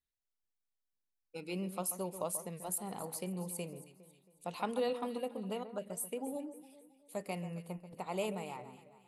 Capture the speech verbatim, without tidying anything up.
ما بين فصل وفصل مثلا او سن وسن. فالحمد لله الحمد لله كنت دايما بكسبهم، فكان كانت علامة يعني.